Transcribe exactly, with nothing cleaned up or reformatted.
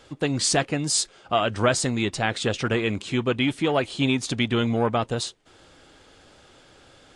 something seconds uh, addressing the attacks yesterday in Cuba. Do you feel like he needs to be doing more about this?